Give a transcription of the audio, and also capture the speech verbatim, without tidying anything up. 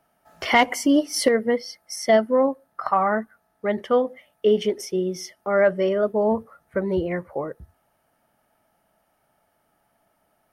Taxi service Several car rental agencies are available from the airport.